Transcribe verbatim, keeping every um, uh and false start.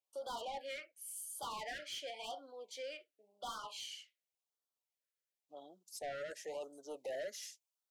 तो डायलॉग है, सारा शहर मुझे डैश, हाँ सारा शहर मुझे डैश